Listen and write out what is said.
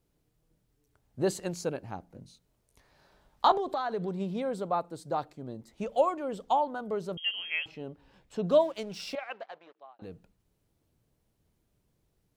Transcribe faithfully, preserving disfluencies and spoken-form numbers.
This incident happens. Abu Talib, when he hears about this document, he orders all members of Hashim to go in Shi'b Abi Talib.